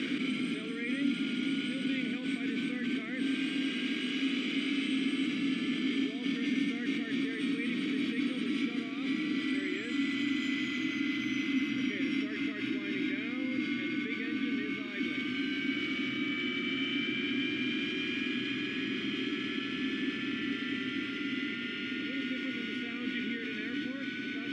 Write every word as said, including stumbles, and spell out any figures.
Accelerating. Still being helped by the start cart. Walter in the start cart there. He's waiting for the signal to shut off. There he is. Okay, the start cart's winding down, and the big engine is idling. A little different than the sound you'd hear at an airport.